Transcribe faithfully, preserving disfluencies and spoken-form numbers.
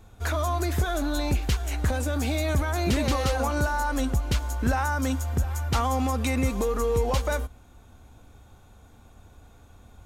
Call me family, cause I'm here right now. Nigboro won't lie me, lie me. I don't get Nigboro.